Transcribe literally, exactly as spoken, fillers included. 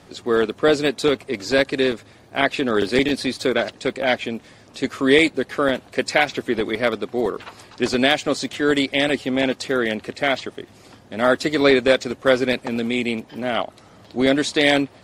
It's where the president took executive action, or his agencies took, took action to create the current catastrophe that we have at the border. It is a national security and a humanitarian catastrophe. And I articulated that to the president in the meeting now. We understand